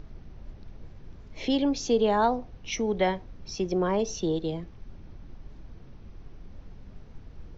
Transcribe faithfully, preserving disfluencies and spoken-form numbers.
фильм сериал чудо седьмая серия